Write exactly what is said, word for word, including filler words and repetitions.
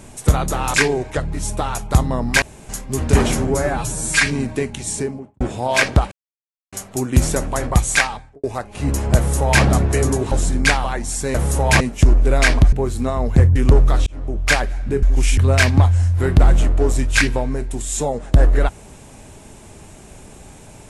Estrada louca, a pista da mamãe. No trecho é assim, tem que ser muito roda. Polícia pra embaçar, porra aqui é foda. Pelo sinal, vai ser forte o drama. Pois não, requilou, cachimbo cai, depois clama. Verdade positiva, aumenta o som, é grave.